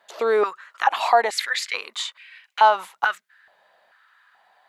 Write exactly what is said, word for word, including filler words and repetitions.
through that hardest first stage of of